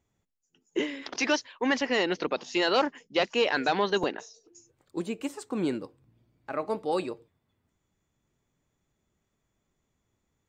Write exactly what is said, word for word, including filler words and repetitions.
Chicos, un mensaje de nuestro patrocinador, ya que andamos de buenas. Oye, ¿qué estás comiendo? Arroz con pollo.